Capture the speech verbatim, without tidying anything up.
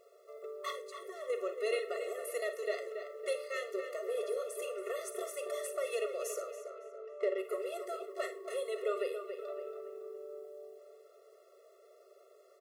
Ayuda a devolver el balance natural, dejando el cabello sin rastros de caspa y hermoso. Te recomiendo Pantene Pro V.